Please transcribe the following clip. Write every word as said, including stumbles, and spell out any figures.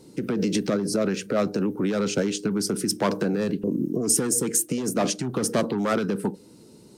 și pe digitalizare și pe alte lucruri. Iarăși aici trebuie să fiți parteneri în sens extins, dar știu că statul mai are de făcut